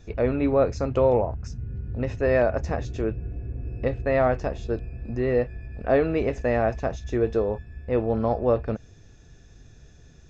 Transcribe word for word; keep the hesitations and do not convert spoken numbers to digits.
It only works on door locks, and if they are attached to a, if they are attached to the, and only if they are attached to a door, it will not work on.